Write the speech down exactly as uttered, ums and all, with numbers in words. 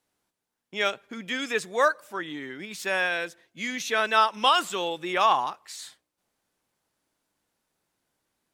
you know, who do this work for you. He says, you shall not muzzle the ox.